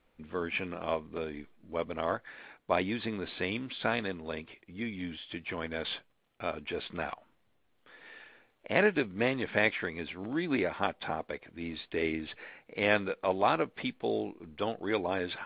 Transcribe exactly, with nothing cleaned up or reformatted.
version of the webinar by using the same sign-in link you used to join us uh, just now. Additive manufacturing is really a hot topic these days, and a lot of people don't realize